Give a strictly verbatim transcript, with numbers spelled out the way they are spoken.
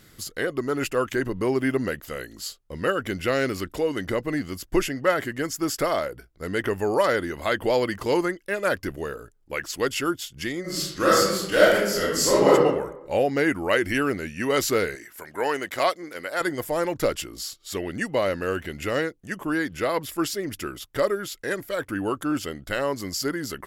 and diminished our capability to make things. American Giant is a clothing company that's pushing back against this tide. They make a variety of high-quality clothing and activewear, like sweatshirts, jeans, dresses, jackets, and so much more. All made right here in the U S A, from growing the cotton and adding the final touches. So when you buy American Giant, you create jobs for seamsters, cutters, and factory workers in towns and cities across